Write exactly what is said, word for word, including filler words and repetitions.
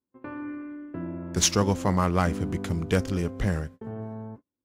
The struggle for my life had become deathly apparent.